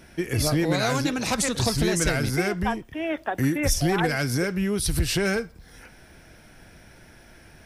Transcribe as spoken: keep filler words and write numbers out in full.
سليم العزابي من الحبس تدخل في الاسامي. سليم العزابي يوسف الشاهد